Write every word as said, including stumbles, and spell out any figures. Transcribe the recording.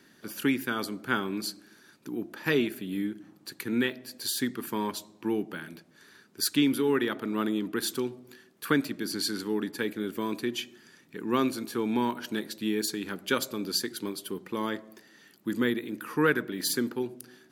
of three thousand pounds that will pay for you to connect to superfast broadband. The scheme's already up and running in Bristol. twenty businesses have already taken advantage. It runs until March next year, so you have just under six months to apply. We've made it incredibly simple.